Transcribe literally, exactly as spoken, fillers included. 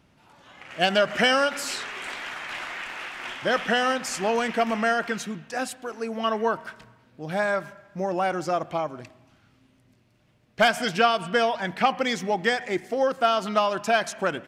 And their parents, their parents, low-income Americans who desperately want to work, will have more ladders out of poverty. Pass this jobs bill, and companies will get a four thousand dollar tax credit.